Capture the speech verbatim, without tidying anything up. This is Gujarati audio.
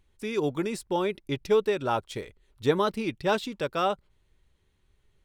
વસ્તી ઓગણીસ પોઇન્ટ ઇઠ્યોતેર લાખ છે, જેમાંથી ઇઠ્યાશી ટકા